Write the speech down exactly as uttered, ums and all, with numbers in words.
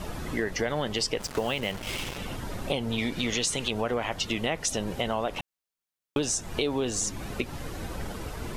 your adrenaline just gets going, and and you you're just thinking, what do I have to do next, and and all that kind of, it was it was